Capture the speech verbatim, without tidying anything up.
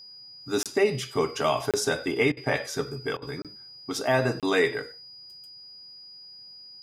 The stagecoach office at the apex of the building was added later.